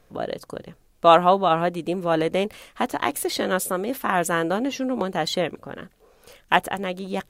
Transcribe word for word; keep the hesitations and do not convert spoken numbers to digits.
وارد کنه. بارها و بارها دیدیم والدین حتی عکس شناسنامه فرزندانشون رو منتشر میکنن. قطعا اگه یه